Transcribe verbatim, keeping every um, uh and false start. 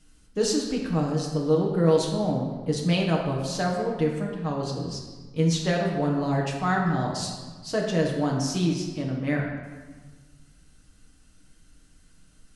This is because the little girl's home is made up of several different houses instead of one large farmhouse, such as one sees in a mirror.